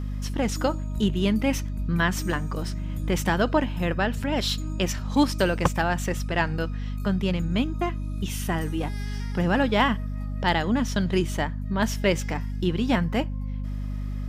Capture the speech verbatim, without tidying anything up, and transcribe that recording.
fresco y dientes más blancos. Testado por Herbal Fresh, es justo lo que estabas esperando. Contiene menta y salvia. Pruébalo ya. Para una sonrisa más fresca y brillante,